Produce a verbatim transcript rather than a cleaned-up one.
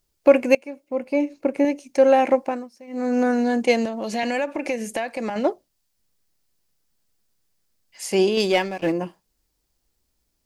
¿Por qué? ¿De qué? ¿Por qué? ¿Por qué se quitó la ropa? No sé, no, no, no entiendo. O sea, ¿no era porque se estaba quemando? Sí, ya me rindo.